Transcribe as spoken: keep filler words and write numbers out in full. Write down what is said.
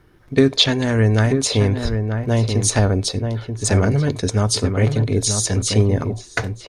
Built January nineteenth, nineteen seventy, the monument is not celebrating its centennial.